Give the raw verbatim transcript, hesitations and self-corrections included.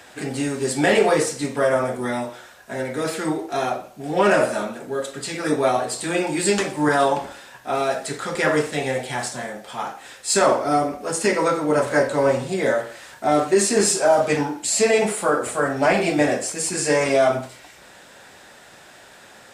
You can do, there's many ways to do bread on the grill. I'm going to go through uh, one of them that works particularly well. It's doing using the grill uh, to cook everything in a cast iron pot. So um, let's take a look at what I've got going here. Uh, this has uh, been sitting for, for ninety minutes. This is a um,